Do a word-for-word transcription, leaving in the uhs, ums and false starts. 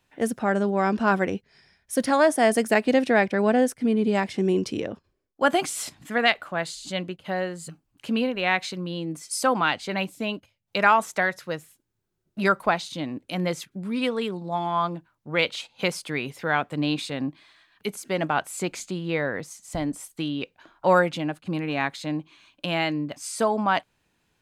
is a part of the war on poverty. So tell us, as executive director, what does community action mean to you? Well, thanks for that question, because community action means so much. And I think it all starts with your question in this really long, rich history throughout the nation. It's been about sixty years since the origin of community action, and so much